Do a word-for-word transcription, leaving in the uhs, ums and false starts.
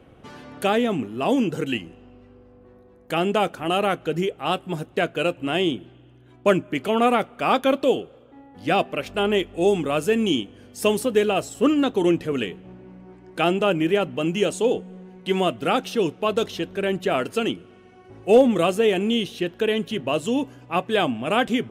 कायम लावून धरली. कांदा खाणारा कधी आत्महत्या करत नाही, पण पिकवणारा का करतो या प्रश्नाने ओमराजेंनी संसदेला सुन्न करून ठेवले. कांदा निर्यात बंदी असो किंवा द्राक्ष उत्पादक शेतकऱ्यांच्या अडचणी, ओमराजे यांनी शेतकऱ्यांची बाजू आपल्या मराठी